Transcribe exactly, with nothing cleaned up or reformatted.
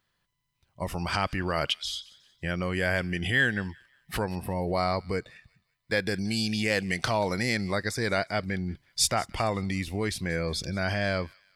are from Hoppy Rogers. Yeah, I know y'all haven't been hearing them from him for a while, but that doesn't mean he hadn't been calling in. Like I said, I, I've been stockpiling these voicemails, and I have